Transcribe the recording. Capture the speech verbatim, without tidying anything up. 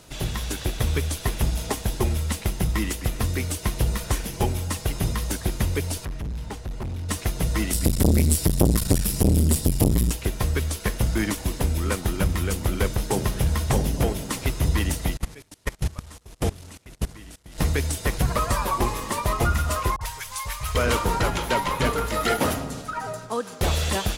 Oh doctor,